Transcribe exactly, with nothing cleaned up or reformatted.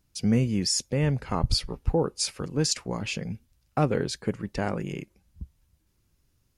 may use spam cops reports for list washing; others could retaliate.